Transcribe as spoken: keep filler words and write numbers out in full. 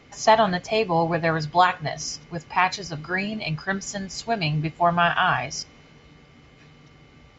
sat on the table where there was blackness, with patches of green and crimson swimming before my eyes.